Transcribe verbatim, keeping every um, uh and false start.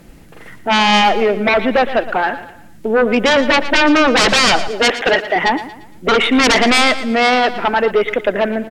मौजूदा सरकार वो विदेश यात्रा में ज्यादा व्यस्त रहते हैं। देश में रहने में हमारे देश के प्रधानमंत्री